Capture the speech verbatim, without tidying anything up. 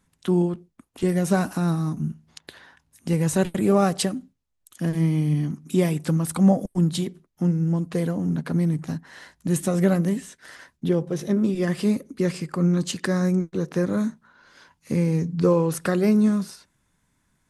Tú llegas a, a- llegas a Riohacha eh, y ahí tomas como un jeep, un montero, una camioneta de estas grandes. Yo pues en mi viaje viajé con una chica de Inglaterra, eh, dos caleños.